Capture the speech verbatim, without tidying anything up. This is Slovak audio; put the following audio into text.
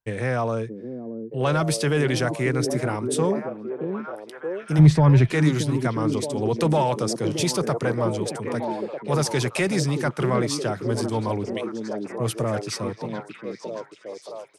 hej, ale len aby ste vedeli, že aký je jeden z tých rámcov. Inými slovami, že kedy už vzniká manželstvo, lebo to bola otázka, že čistota pred manželstvom. Tak otázka je, že kedy vzniká trvalý vzťah medzi dvoma ľuďmi. Rozprávajte sa o tom.